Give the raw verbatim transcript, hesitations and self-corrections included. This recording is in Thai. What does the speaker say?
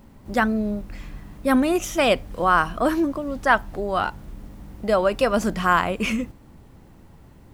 ยังยังไม่เสร็จว่ะเอ้ยมึงก็รู้จักกูอะเดี๋ยวไว้เก็บวันสุดท้าย